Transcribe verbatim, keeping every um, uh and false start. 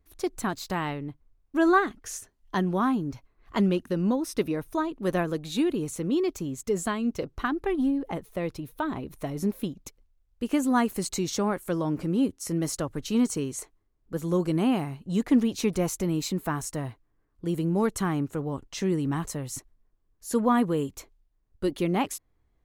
to touch down. Relax, unwind, and make the most of your flight with our luxurious amenities designed to pamper you at thirty-five thousand feet. Because life is too short for long commutes and missed opportunities, with Loganair you can reach your destination faster, leaving more time for what truly matters. So why wait? Book your next